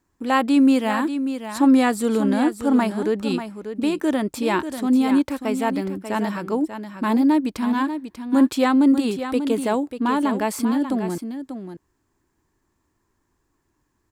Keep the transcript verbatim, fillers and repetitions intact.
व्लादिमीरआ स'मयाजुलुनो फोरमायहरो दि बे गोरोन्थिआ सनियानि थाखाय जादों जानो हागौ मानोना बिथाङा मोनथियामोन दि पेकेजाव मा लांगासिनो दंमोन।